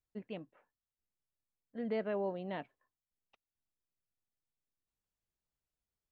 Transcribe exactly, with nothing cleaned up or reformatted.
El tiempo, el de rebobinar.